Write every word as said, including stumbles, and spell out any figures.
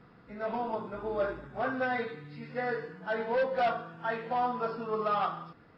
in the home of Nubuwwat. One night, she says, I woke up, I found Rasulullah